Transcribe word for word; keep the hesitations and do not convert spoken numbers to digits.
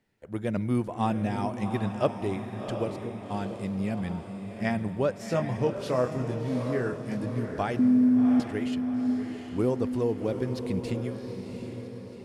We're going to move on now and get an update to what's going on in Yemen and what some hopes are for the new year and the new Biden administration. Will the flow of weapons continue?